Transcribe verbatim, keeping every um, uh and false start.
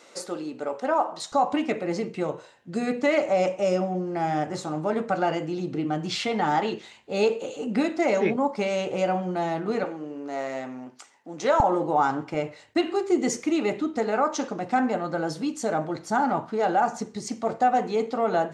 questo libro, però scopri che per esempio Goethe è, è un, adesso non voglio parlare di libri, ma di scenari, e, e Goethe è Sì, uno che era un, lui era un, ehm, un geologo anche, per cui ti descrive tutte le rocce come cambiano dalla Svizzera a Bolzano, qui a là, si, si portava dietro la